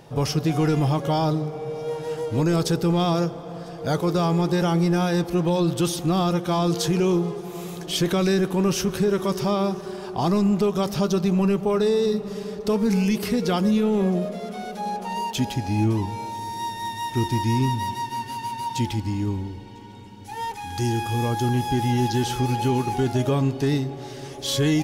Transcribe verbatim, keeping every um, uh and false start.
বসতি গড়ে মহাকাল মনে আছে তোমার? একদা আমাদের আঙিনায় প্রবল জ্যোৎস্নার কাল ছিল। সেকালের কোনো সুখের কথা, আনন্দ গাথা যদি মনে পড়ে তবে লিখে জানিও, চিঠি দিও, প্রতিদিন চিঠি দিও। দীর্ঘ রজনী পেরিয়ে যে সূর্য উঠবে দিগন্তে, সেই